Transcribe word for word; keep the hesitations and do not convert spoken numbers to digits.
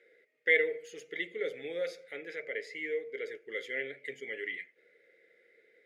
pero sus películas mudas han desaparecido de la circulación en, en su mayoría.